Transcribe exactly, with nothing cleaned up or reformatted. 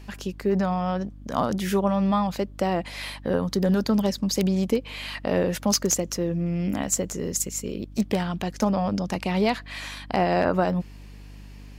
Et que dans, dans, du jour au lendemain, en fait, t'as, euh, on te donne autant de responsabilités. Euh, je pense que ça te, ça te, c'est, c'est hyper impactant dans, dans ta carrière. Euh, voilà, donc